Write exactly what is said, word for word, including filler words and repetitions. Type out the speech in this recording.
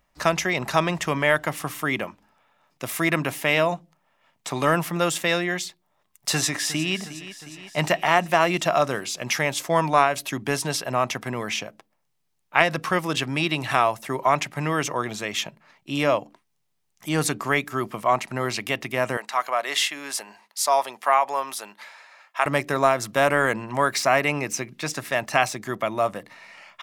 country and coming to America for freedom. The freedom to fail, to learn from those failures, to succeed, and to add value to others and transform lives through business and entrepreneurship. I had the privilege of meeting Hao through Entrepreneurs Organization, E O. E O is a great group of entrepreneurs that get together and talk about issues and solving problems and how to make their lives better and more exciting. It's a, just a fantastic group. I love it.